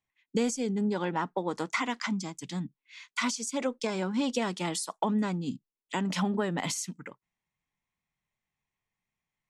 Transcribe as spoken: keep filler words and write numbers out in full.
내세의 능력을 맛보고도 타락한 자들은 다시 새롭게 하여 회개하게 할 수 없나니 라는 경고의 말씀으로